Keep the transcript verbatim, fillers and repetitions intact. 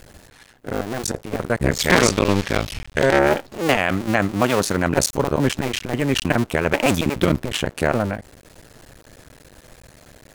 nemzeti érdekekhez. Forradalom kell. Nem, nem, Magyarországon nem lesz forradalom, és ne is legyen, és nem kell, ebbe egyéni döntések kellenek.